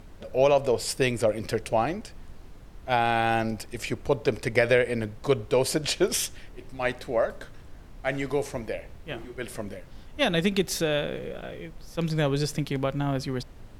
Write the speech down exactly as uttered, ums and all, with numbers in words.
All of those things are intertwined. And if you put them together in a good dosages, it might work. And you go from there. Yeah. You build from there. Yeah, and I think it's uh, something that I was just thinking about now as you were